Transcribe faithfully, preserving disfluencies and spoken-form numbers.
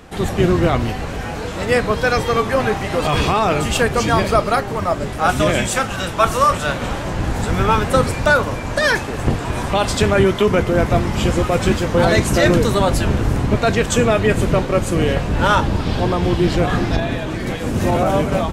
To z pierogami. Nie, nie, bo teraz dorobiony bigos. Aha. Dzisiaj to miałem zabrakło nawet. A to osiemdziesiąt to jest bardzo dobrze. Że my mamy to pełno. Tak jest. Patrzcie na YouTube, to ja tam się zobaczycie, bo ale ja gdzie my to zobaczymy? No ta dziewczyna wie, co tam pracuje. A. Ona mówi, że... Dobra.